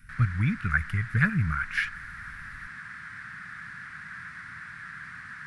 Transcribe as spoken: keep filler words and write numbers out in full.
but we'd like it very much.